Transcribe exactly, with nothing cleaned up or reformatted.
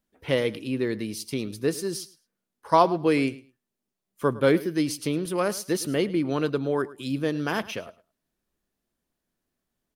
peg either of these teams. This is probably, for both of these teams, Wes, this may be one of the more even matchup.